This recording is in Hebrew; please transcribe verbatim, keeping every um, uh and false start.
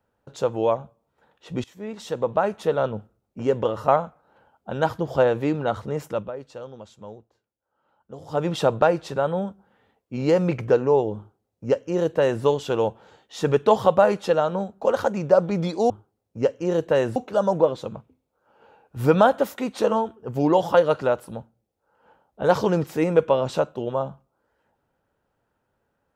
שבוע, שבשביל שבבית שלנו יהיה ברכה, אנחנו חייבים להכניס לבית שלנו משמעות. אנחנו חייבים שהבית שלנו יהיה מגדלור, יאיר את האזור שלו, שבתוך הבית שלנו כל אחד ידע בדיוק, יאיר את האזור, למה הוא גר שם. ומה התפקיד שלו? והוא לא חי רק לעצמו. אנחנו נמצאים בפרשת תרומה,